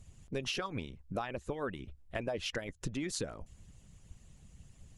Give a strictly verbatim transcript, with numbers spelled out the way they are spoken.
Then show me thine authority and thy strength to do so.